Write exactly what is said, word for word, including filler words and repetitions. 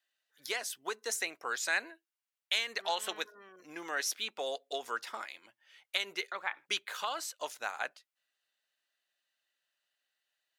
Yes, with the same person, and mm. also with numerous people over time. And okay. because of that,